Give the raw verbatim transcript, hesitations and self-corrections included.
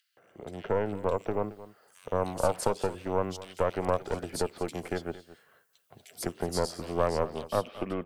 in Köln bei Octagon. Ähm, auch vorzeitig gewonnen, stark gemacht, endlich wieder zurück im Käfig. Gibt nicht mehr zu sagen, also absolut